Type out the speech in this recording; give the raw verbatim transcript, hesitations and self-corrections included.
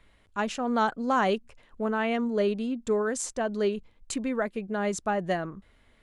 I shall not like, when I am Lady Doris Studley, to be recognized by them.